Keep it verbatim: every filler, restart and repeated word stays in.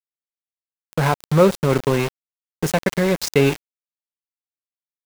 Perhaps most notably, the Secretary of State